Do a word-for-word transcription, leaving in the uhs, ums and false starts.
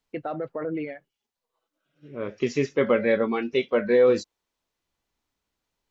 किताबें पढ़ ली हैं। अ, किस चीज पे पढ़ रहे हो? रोमांटिक पढ़ रहे हो?